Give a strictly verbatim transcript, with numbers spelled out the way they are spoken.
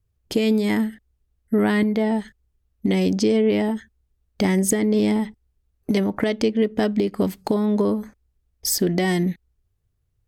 Kenya, Rwanda, Nigeria, Tanzania, Democratic Republic of Congo, Sudan.